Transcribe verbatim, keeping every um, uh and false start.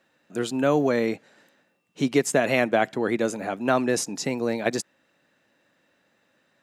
There's no way he gets that hand back to where he doesn't have numbness and tingling. I just